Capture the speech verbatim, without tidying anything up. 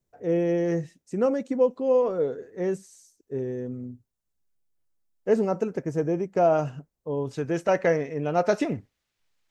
Eh, si no me equivoco, eh, es, eh, es un atleta que se dedica o se destaca en, en la natación.